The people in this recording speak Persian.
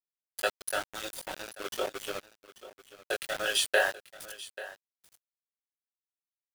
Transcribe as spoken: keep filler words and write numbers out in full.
تنهای خانه رو جا به جا و کمرش بند